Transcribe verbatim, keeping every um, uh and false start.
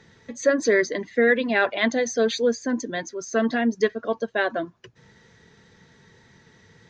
Censors in ferreting out anti-socialist sentiments was sometimes difficult to fathom.